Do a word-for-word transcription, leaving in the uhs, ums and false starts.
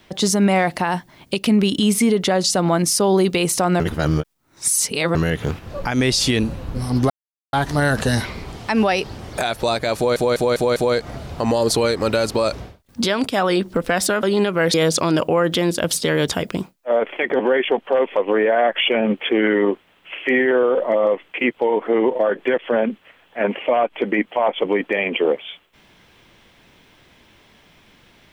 such as America, it can be easy to judge someone solely based on their... I'm American. I'm Asian. I'm black, black American. I'm white. Half black, half white, white, white, white, white. My mom's white, my dad's black. Jim Kelly, professor of the university, is on the origins of stereotyping. I think of racial profile reaction to fear of people who are different and thought to be possibly dangerous.